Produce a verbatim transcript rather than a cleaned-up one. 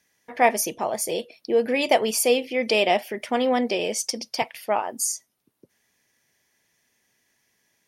privacy policy, you agree that we save your data for twenty-one days to detect frauds.